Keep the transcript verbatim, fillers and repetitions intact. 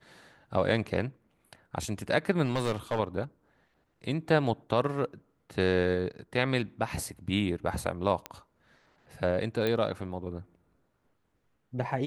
او ايا كان. عشان تتأكد من مصدر الخبر ده انت مضطر ت- تعمل بحث كبير، بحث عملاق. فانت ايه رأيك في الموضوع ده؟ ده حقيقي.